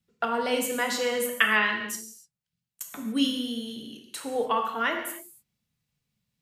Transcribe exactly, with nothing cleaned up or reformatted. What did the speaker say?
our laser measures, and we taught our clients